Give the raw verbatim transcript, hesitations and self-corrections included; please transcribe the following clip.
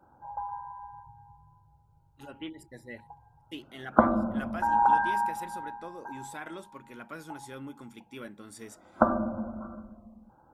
Lo tienes que hacer. Sí, en La Paz. En La Paz, y lo tienes que hacer sobre todo y usarlos porque La Paz es una ciudad muy conflictiva, entonces